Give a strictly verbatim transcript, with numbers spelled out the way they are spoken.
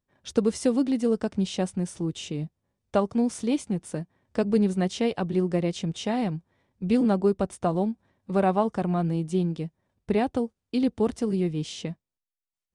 чтобы все выглядело как несчастный случай. Толкнул с лестницы, как бы невзначай облил горячим чаем, бил ногой под столом, воровал карманные деньги, прятал или портил ее вещи.